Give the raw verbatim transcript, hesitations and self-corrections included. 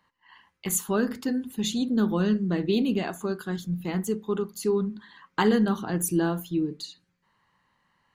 Es folgten verschiedene Rollen bei weniger erfolgreichen Fernsehproduktionen, alle noch als Love Hewitt.